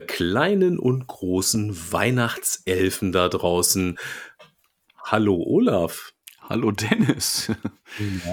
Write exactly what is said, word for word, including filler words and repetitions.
kleinen und großen Weihnachtselfen da draußen. Hallo Olaf. Hallo Dennis. Ja.